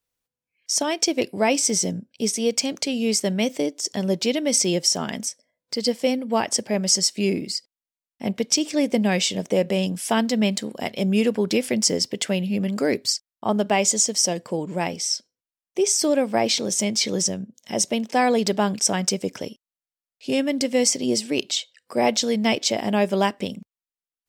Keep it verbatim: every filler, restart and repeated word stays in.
Scientific racism is the attempt to use the methods and legitimacy of science to defend white supremacist views, and particularly the notion of there being fundamental and immutable differences between human groups on the basis of so-called race. This sort of racial essentialism has been thoroughly debunked scientifically. Human diversity is rich, gradual in nature and overlapping.